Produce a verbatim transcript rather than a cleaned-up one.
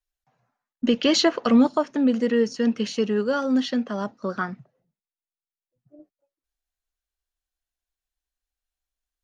Бекешев Ормуковдун билдирүүсүн текшерүүгө алынышын талап кылган.